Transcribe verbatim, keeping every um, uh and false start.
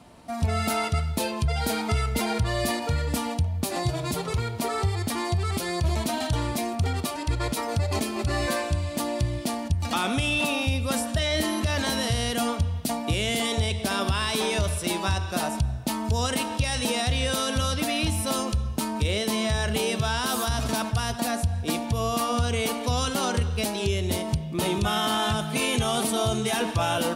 Amigos del ganadero, tiene caballos y vacas, porque a diario lo diviso, que de arriba baja pacas, y por el color que tiene me imagino son de alfalfa.